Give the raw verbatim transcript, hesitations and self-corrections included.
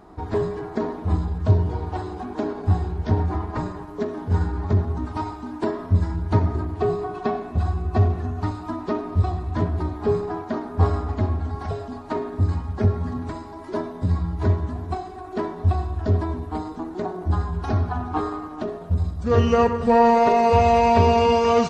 La paz